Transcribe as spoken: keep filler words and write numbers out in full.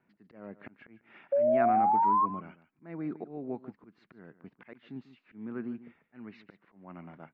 to Darra country, and Yanana Budrigomara. May we all walk with good spirit, with patience, humility, and respect for one another.